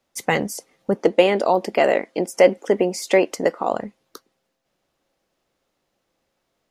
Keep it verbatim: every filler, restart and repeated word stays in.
Spence with the band altogether, instead clipping straight to the collar.